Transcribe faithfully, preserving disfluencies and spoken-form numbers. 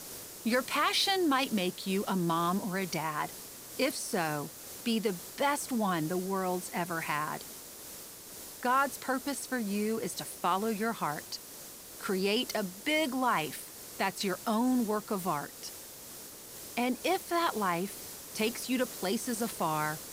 Your passion might make you a mom or a dad. If so, be the best one the world's ever had. God's purpose for you is to follow your heart. Create a big life that's your own work of art. And if that life takes you to places afar,